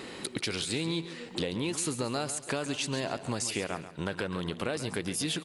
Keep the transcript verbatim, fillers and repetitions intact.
учреждений, для них создана сказочная атмосфера. Накануне праздника детишек